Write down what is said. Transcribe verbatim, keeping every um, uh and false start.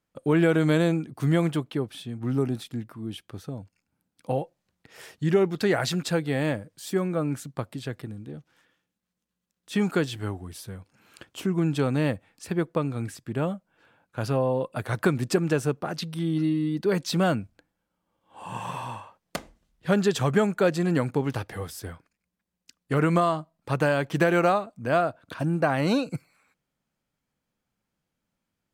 올여름에는 구명조끼 없이 물놀이 즐기고 싶어서 어 일월부터 야심차게 수영 강습 받기 시작했는데요. 지금까지 배우고 있어요. 출근 전에 새벽반 강습이라 가서 아, 가끔 늦잠 자서 빠지기도 했지만 어, 현재 저병까지는 영법을 다 배웠어요. 여름아 바다야 기다려라 내가 간다잉.